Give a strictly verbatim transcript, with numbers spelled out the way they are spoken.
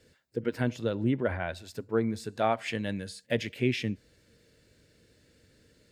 the potential that Libra has is to bring this adoption and this education